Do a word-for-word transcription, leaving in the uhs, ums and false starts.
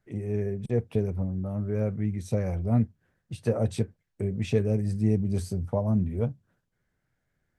e, cep telefonundan veya bilgisayardan işte açıp e, bir şeyler izleyebilirsin falan diyor.